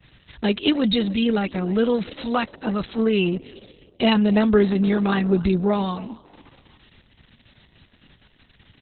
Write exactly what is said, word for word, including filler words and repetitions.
Like it would just be like a little fleck of a flea, and the numbers in your mind would be wrong.